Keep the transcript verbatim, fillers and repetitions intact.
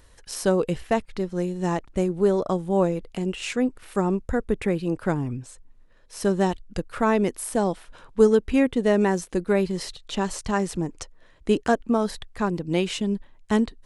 so effectively that they will avoid and shrink from perpetrating crimes, so that the crime itself will appear to them as the greatest chastisement, the utmost condemnation and